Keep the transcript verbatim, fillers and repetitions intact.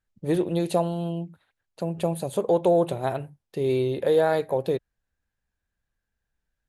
Ví dụ như trong trong trong sản xuất ô tô chẳng hạn thì a i có thể